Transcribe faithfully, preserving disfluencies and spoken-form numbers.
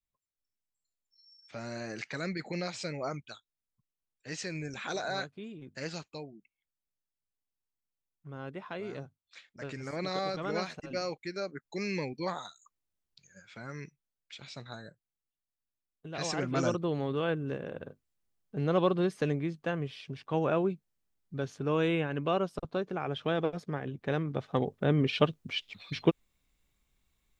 فالكلام بيكون احسن وامتع، بحيث ان ما الحلقه اكيد. عايزها تطول. ما دي فاهم؟ حقيقة. لكن لو بس انا وك... اقعد وكمان لوحدي اسهل. بقى وكده بيكون الموضوع، فاهم، مش احسن حاجه، لا تحس وعارف ايه بالملل. برضو موضوع ال... ان انا برضو لسه الانجليزي بتاعي مش مش قوي قوي. بس اللي هو ايه يعني بقرا السبتايتل على شوية بسمع الكلام بفهمه، فاهم؟ مش شرط، مش مش كل